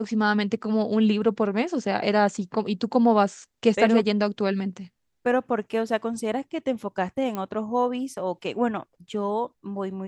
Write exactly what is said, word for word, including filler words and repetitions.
aproximadamente como un libro por mes, o sea, era así. co- ¿Y tú cómo vas? ¿Qué estás Pero, leyendo actualmente? pero ¿por qué? O sea, ¿consideras que te enfocaste en otros hobbies o que, bueno, yo voy muy